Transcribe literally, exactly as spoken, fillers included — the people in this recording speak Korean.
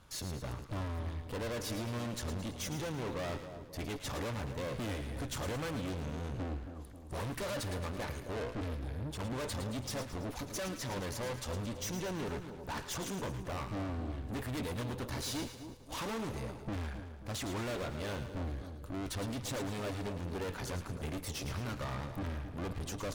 습니다. 어. 게다가 지금은 전기 충전료가 되게 저렴한데 예. 그 저렴한 이유는 음. 원가가 저렴한 게 아니고 음. 정부가 전기차 보급 확장 차원에서 전기 충전료를 낮춰준 겁니다. 음. 근데 그게 내년부터 다시 환원이 돼요. 음. 다시 올라가면 음. 그 전기차 운행하시는 분들의 가장 큰 메리트 중에 하나가 음. 물론 배출가스